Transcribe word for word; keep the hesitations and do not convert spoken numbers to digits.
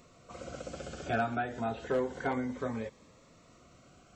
And I make my stroke coming from the